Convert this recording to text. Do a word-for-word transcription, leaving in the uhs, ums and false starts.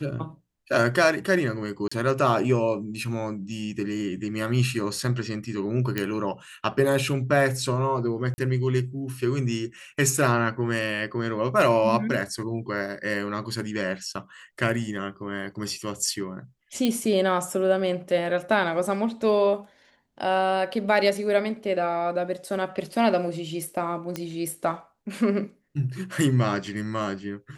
Cioè, cioè, cari- carina come cosa. In realtà io, diciamo, di- dei, dei miei amici ho sempre sentito comunque che loro, appena esce un pezzo, no, devo mettermi con le cuffie, quindi è strana come, come roba, però Mhm. apprezzo comunque, è una cosa diversa, carina come, come situazione. Sì, sì, no, assolutamente. In realtà è una cosa molto eh, che varia sicuramente da, da persona a persona, da musicista a musicista. Immagino, immagino.